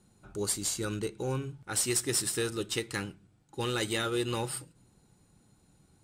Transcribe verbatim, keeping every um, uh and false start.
posición de on. Así es que si ustedes lo checan con la llave N O V,